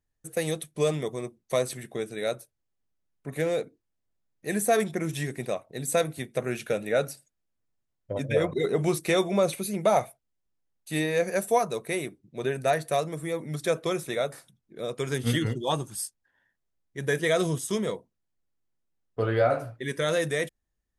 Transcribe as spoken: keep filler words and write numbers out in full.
tá em outro plano, meu, quando faz esse tipo de coisa, tá ligado? Porque eles sabem que prejudica quem tá lá. Eles sabem que tá prejudicando, tá ligado? E daí eu, É. eu, eu busquei algumas, tipo assim, bah, que é, é foda, ok? Modernidade e tal, mas eu fui em busca de atores, tá ligado? Atores antigos, Uhum. filósofos. E daí, tá ligado, o Rousseau, meu, Tô ligado? ele traz a ideia.